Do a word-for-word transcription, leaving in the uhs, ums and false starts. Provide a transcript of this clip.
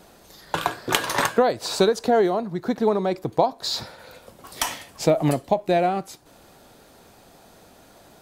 Great, so let's carry on. We quickly want to make the box. So I'm going to pop that out.